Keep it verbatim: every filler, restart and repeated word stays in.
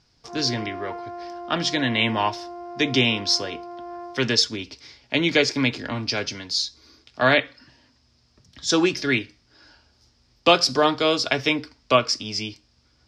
This is going to be real quick. I'm just going to name off the game slate for this week, and you guys can make your own judgments. All right? So week three. Bucks Broncos, I think Bucks easy.